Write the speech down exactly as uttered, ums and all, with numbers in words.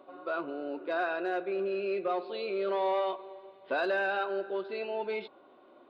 ربه كان به بصيرا فلا أقسم بالشفاعة